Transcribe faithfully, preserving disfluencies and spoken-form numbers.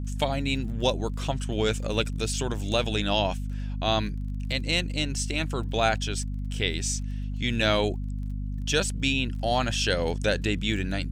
finding what we're comfortable with, uh, like the sort of leveling off. Um, and in, in Stanford Blatch's case, you know, just being on a show that debuted in